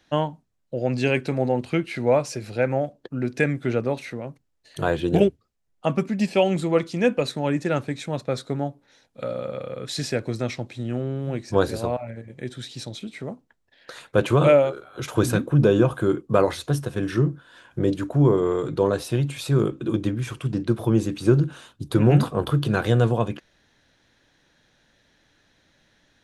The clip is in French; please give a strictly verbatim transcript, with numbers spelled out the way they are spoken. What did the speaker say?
Un, on rentre directement dans le truc, tu vois. C'est vraiment le thème que j'adore, tu vois. Ouais, génial. Bon, un peu plus différent que The Walking Dead, parce qu'en réalité, l'infection, elle se passe comment? Euh, c'est c'est à cause d'un champignon, Ouais, c'est ça. et cetera. Et, et tout ce qui s'ensuit, tu vois. Bah, tu vois, Euh, euh, je trouvais ça mhm. cool d'ailleurs que. Bah, alors, je sais pas si t'as fait le jeu, mais du coup, euh, dans la série, tu sais, euh, au début, surtout des deux premiers épisodes, ils te Mhm. montrent un truc qui n'a rien à voir avec